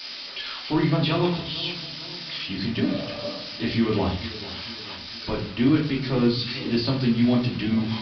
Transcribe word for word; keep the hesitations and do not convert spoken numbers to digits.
or evangelicals. You can do it if you would like. But do it because it is something you want to do